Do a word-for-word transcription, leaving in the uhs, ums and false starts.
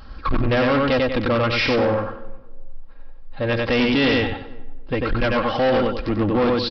could never get the gun ashore, and if they did, they could never haul it through the woods.